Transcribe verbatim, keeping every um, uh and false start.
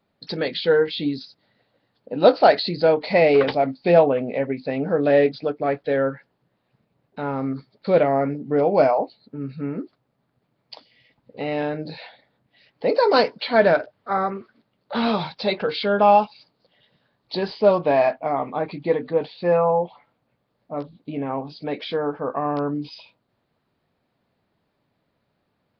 to make sure she's, it looks like she's okay as I'm feeling everything. Her legs look like they're um, put on real well. Mm-hmm. And I think I might try to um, oh, take her shirt off just so that um, I could get a good feel of, you know, just make sure her arms